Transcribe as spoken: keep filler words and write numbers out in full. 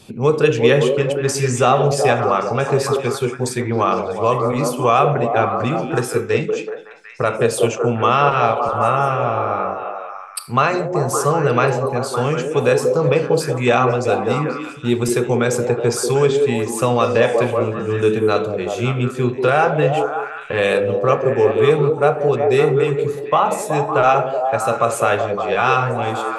Em outras viés que eles precisavam se armar. Como é que essas pessoas conseguiam armas? Logo, isso abre, abriu um precedente para pessoas com má, má, má intenção, né, más intenções, pudessem também conseguir armas ali, e você começa a ter pessoas que são adeptas de um, de um determinado regime, infiltradas é, no próprio governo, para poder meio que facilitar essa passagem de armas,